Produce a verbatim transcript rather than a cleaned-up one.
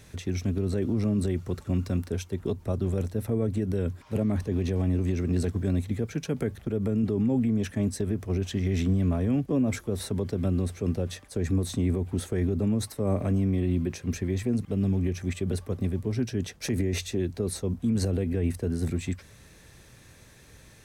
czyli różnego rodzaju urządzeń pod kątem też tych odpadów R T V A G D. W ramach tego działania również będzie zakupione kilka przyczepek, które będą mogli mieszkańcy wypożyczyć, jeśli nie mają, bo na przykład w sobotę będą sprzątać coś mocniej wokół swojego domostwa, a nie mieliby czym przywieźć, więc będą mogli oczywiście bezpłatnie wypożyczyć, przywieźć to, co im zalega i wtedy zwrócić.